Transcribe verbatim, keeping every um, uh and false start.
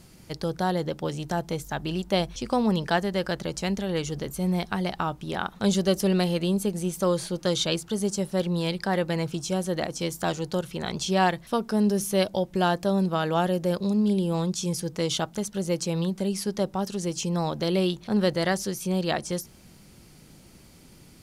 totale depozitate stabilite și comunicate de către centrele județene ale APIA. În județul Mehedinți există o sută șaisprezece fermieri care beneficiază de acest ajutor financiar, făcându-se o plată în valoare de un milion cinci sute șaptesprezece mii trei sute patruzeci și nouă de lei în vederea susținerii acestui